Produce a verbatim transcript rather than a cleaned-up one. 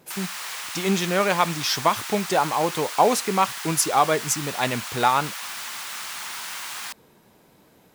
Die Ingenieure haben die Schwachpunkte am Auto ausgemacht und sie arbeiten sie mit einem Plan